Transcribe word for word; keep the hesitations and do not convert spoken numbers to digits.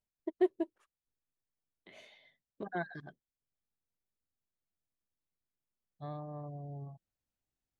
まあ、あー